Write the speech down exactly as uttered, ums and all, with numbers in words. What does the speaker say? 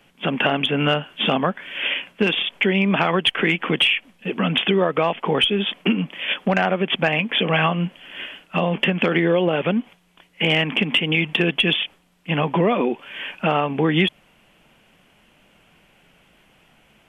sometimes in the summer. The stream, Howard's Creek, which it runs through our golf courses, went out of its banks around oh, ten thirty or eleven and continued to just, you know, grow. Um, we're used